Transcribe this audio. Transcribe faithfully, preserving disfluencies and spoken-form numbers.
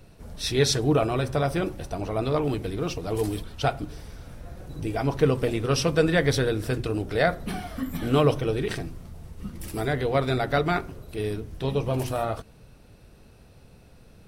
Si es segura o no la instalación, estamos hablando de algo muy peligroso, de algo muy... O sea, digamos que lo peligroso tendría que ser el centro nuclear, no los que lo dirigen. De manera que guarden la calma, que todos vamos a...